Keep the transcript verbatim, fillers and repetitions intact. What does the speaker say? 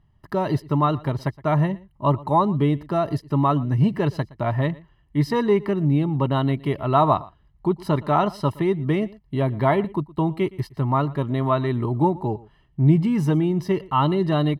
का इस्तेमाल कर सकता है और कौन बेंत का इस्तेमाल नहीं कर सकता है, इसे लेकर नियम बनाने के अलावा कुछ सरकार सफ़ेद बेंत या गाइड कुत्तों के इस्तेमाल करने वाले लोगों को निजी ज़मीन से आने जाने